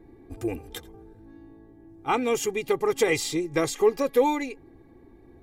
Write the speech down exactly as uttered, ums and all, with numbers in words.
Punto. Hanno subito processi da ascoltatori